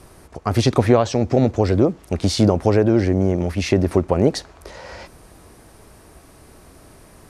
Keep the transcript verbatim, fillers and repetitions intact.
un fichier de configuration pour mon projet deux. Donc ici, dans projet deux, j'ai mis mon fichier default.nix.